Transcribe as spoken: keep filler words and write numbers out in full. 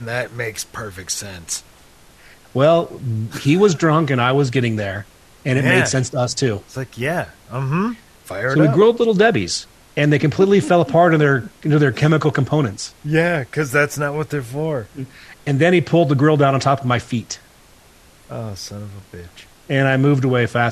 That makes perfect sense. Well, he was drunk and I was getting there, and it yeah. made sense to us too. It's like, yeah, mm-hmm. Fire it so up. We grilled Little Debbie's, and they completely fell apart in their into their chemical components. Yeah, because that's not what they're for. And then he pulled the grill down on top of my feet. Oh, son of a bitch. And I moved away fast.